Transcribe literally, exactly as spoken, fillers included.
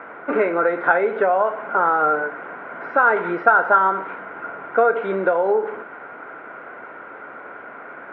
期我哋睇咗啊三十二、三十三，嗰個見到